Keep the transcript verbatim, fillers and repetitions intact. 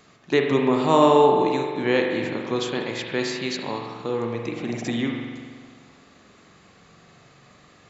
Late bloomer, how would you react if a close friend expressed his or her romantic feelings to you?